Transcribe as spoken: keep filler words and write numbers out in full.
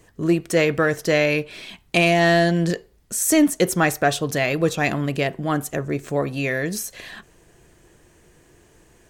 leap day, birthday. And since it's my special day, which I only get once every four years,